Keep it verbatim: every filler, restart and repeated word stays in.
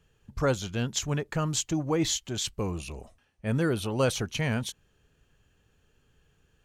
presidents when it comes to waste disposal, and there is a lesser chance